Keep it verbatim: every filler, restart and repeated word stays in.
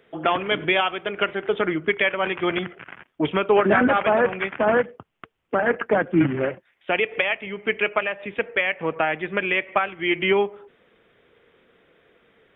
Lockdown में बे आवेदन कर सकते हो सर, यूपी टेट वाले क्यों नहीं? उसमें तो और ज्यादा आवेदन होंगे। पैट पैट क्या चीज है सर? ये PAT UP triple S C से पैट होता है, जिसमें लेखपाल वीडियो